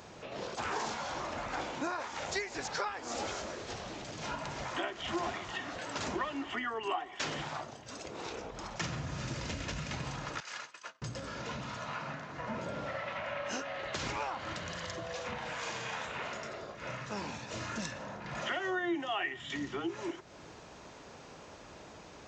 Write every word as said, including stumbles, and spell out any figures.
Ah, Jesus Christ! That's right. Run for your life. Very nice, Ethan.